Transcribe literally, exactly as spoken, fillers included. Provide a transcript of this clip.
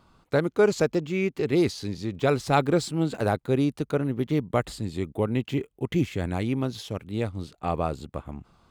تٔمہِ کٔر ستیہ جیت رے سٕنٛزِ جلساگرَس منٛز اداکٲری تہٕ کٔرٕن وجے بھٹ سٕنٛزِ گۄڈٕنِچہِ اُٹھی شہنایی منٛز سورنیا ہٕنٛز آواز بہم ۔